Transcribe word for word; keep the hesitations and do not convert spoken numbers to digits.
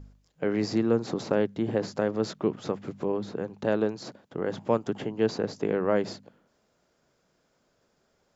A resilient society has diverse groups of peoples and talents to respond to changes as they arise.